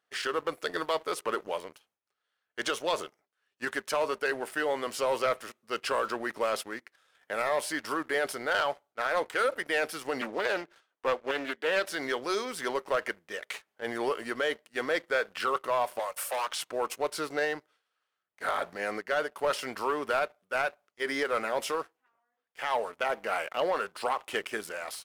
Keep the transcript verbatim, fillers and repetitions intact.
should have been thinking about this, but it wasn't. It just wasn't. You could tell that they were feeling themselves after the Charger week last week, and I don't see Drew dancing now. Now, I don't care if he dances when you win, but when you dance and you lose, you look like a dick. And you you make you make that jerk off on Fox Sports. What's his name? God, man, the guy that questioned Drew, that that idiot announcer, Coward, that guy. I want to drop kick his ass.